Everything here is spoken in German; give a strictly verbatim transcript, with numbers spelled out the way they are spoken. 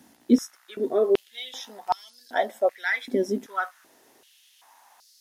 Ist im europäischen Rahmen ein Vergleich der Situation